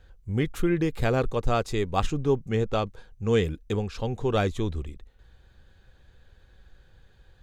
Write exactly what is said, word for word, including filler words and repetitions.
মিডফিল্ডে খেলার কথা আছে বাসুদেব মেহতাব, নোয়েল এবং শঙ্খ রায়চৌধুরীর